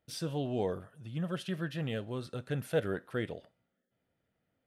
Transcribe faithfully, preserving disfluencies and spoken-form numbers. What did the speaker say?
Civil War, the University of Virginia was a Confederate cradle.